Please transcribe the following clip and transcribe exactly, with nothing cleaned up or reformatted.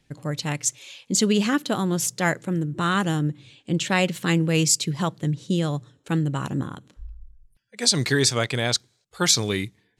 cortex. And so we have to almost start from the bottom and try to find ways to help them heal from the bottom up. I guess I'm curious if I can ask personally,